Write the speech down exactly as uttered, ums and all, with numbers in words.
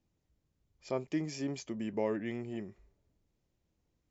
something seems to be bothering him